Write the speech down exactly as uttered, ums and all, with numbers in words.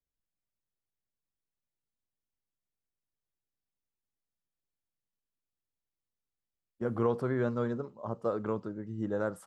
Ya Grotto'yu ben de oynadım. Hatta Grotto'daki hileler